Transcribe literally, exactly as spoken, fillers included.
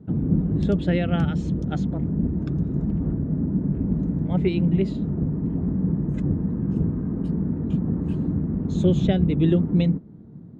شوف سيارة أصفر ما في إنجليش. Social Development